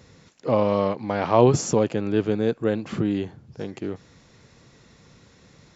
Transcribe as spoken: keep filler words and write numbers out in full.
Uh, my house so I can live in it rent free. Thank you.